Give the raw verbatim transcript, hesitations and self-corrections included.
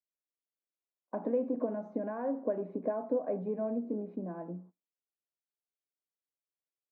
Atlético Nacional qualificato ai gironi semifinali.